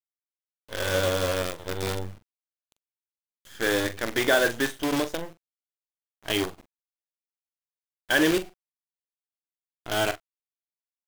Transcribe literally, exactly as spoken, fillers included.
آه في كان بيجي على سبيس تون مثلا. ايوه انمي. آه لا